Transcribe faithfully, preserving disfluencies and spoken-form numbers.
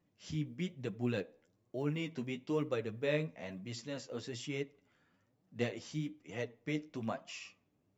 He bit the bullet, only to be told by the bank and business associate that he had paid too much